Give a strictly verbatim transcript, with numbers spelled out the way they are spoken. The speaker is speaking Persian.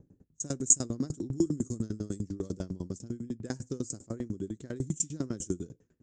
سر به سلامت عبور میکنن اینجور آدما. مثلا ببینید ده تا سفر این مدلی کرده هیچ چیزی هم نشده.